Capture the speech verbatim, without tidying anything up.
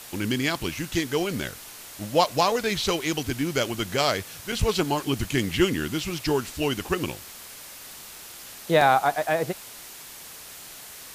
in Minneapolis. You can't go in there. Why, why were they so able to do that with a guy? This wasn't Martin Luther King Junior This was George Floyd, the criminal. Yeah, I, I think